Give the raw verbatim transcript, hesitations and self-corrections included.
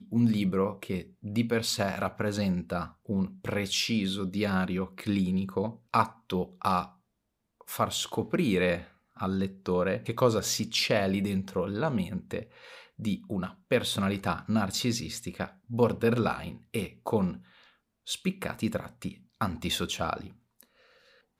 un libro che di per sé rappresenta un preciso diario clinico atto a far scoprire al lettore che cosa si celi dentro la mente di una personalità narcisistica borderline e con spiccati tratti antisociali.